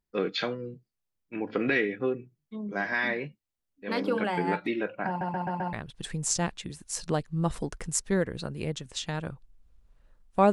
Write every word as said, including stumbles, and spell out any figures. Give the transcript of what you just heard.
ở trong một vấn đề hơn ừ. là hai ấy. Nói chung là lật đi lật lại. Between statues that stood like muffled conspirators on the edge of the shadow.